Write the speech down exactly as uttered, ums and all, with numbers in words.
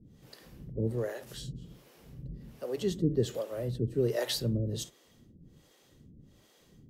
over x. And we just did this one, right? So it's really x to the minus